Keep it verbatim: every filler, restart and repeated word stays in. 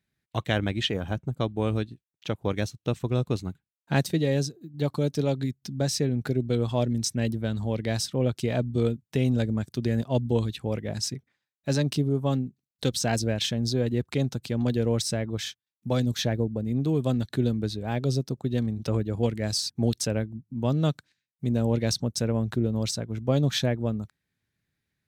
akár meg is élhetnek abból, hogy csak horgászattal foglalkoznak? Hát figyelj, ez gyakorlatilag itt beszélünk körülbelül harminc-negyven horgászról, aki ebből tényleg meg tud élni abból, hogy horgászik. Ezen kívül van több száz versenyző egyébként, aki a magyarországos bajnokságokban indul, vannak különböző ágazatok, ugye, mint ahogy a horgász módszerek vannak, minden horgász módszerre van külön országos bajnokság, vannak